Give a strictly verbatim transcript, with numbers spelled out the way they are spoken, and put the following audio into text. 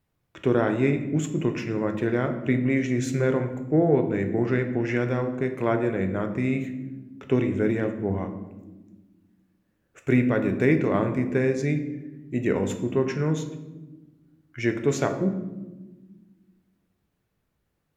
ktorá jej uskutočňovateľa priblíži smerom k pôvodnej Božej požiadavke kladenej na tých, ktorí veria v Boha. V prípade tejto antitézy ide o skutočnosť, že kto sa u...